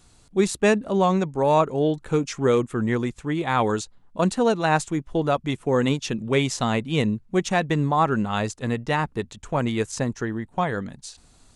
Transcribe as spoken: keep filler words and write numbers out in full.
We sped along the broad old coach road for nearly three hours, until at last we pulled up before an ancient wayside inn which had been modernized and adapted to twentieth century requirements.